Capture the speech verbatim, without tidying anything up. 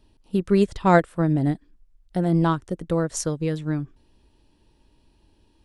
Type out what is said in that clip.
He breathed hard for a minute, and then knocked at the door of Sylvia's room.